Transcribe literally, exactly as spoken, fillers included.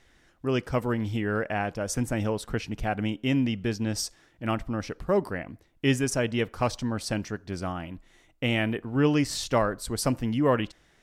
really covering here at uh, Cincinnati Hills Christian Academy in the business and entrepreneurship program is this idea of customer-centric design. And it really starts with something you already